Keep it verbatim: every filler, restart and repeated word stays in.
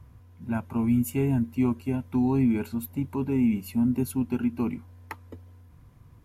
La provincia de Antioquia tuvo diversos tipos de división de su territorio.